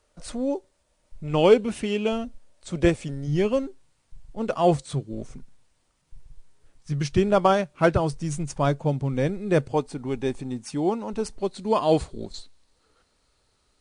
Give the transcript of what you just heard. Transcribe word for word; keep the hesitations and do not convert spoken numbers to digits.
dazu, neue Befehle zu definieren und aufzurufen. Sie bestehen dabei halt aus diesen zwei Komponenten, der Prozedurdefinition und des Prozeduraufrufs.